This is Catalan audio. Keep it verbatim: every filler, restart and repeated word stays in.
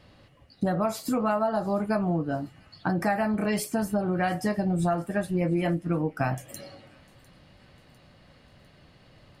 Llavors trobava la gorga muda, encara amb restes de l'oratge que nosaltres li havíem provocat.